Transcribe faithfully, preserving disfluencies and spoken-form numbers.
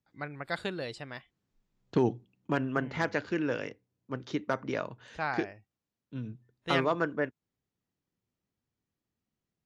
มันมันก็ขึ้นเลยใช่ไหมถูกมันมันแทบจะขึ้นเลยมันคิดแป๊บเดียวใช่อืมเอาว่ามันเป็น